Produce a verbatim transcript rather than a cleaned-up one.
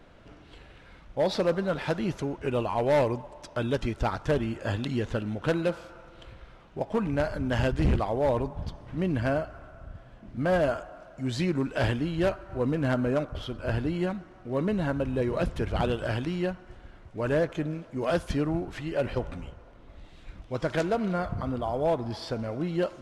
وصل بنا الحديث إلى العوارض التي تعتري أهلية المكلف، وقلنا أن هذه العوارض منها ما يزيل الأهلية، ومنها ما ينقص الأهلية، ومنها من لا يؤثر على الأهلية ولكن يؤثر في الحكم. وتكلمنا عن العوارض السماوية